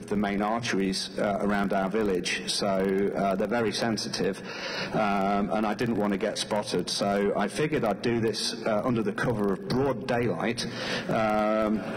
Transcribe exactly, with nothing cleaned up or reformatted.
the main arteries uh, around our village, so uh, they're very sensitive, um, and I didn't want to get spotted, so I figured I'd do this uh, under the cover of broad daylight. Um,